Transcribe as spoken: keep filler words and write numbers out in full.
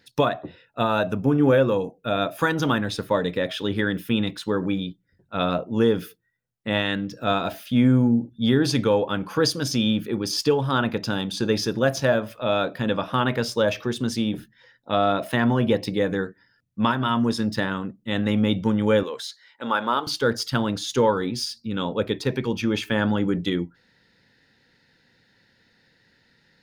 But uh, the buñuelo, uh, friends of mine are Sephardic, actually, here in Phoenix, where we uh, live. And uh, a few years ago on Christmas Eve, it was still Hanukkah time. So they said, let's have uh, kind of a Hanukkah slash Christmas Eve uh, family get together. My mom was in town and they made buñuelos. And my mom starts telling stories, you know, like a typical Jewish family would do.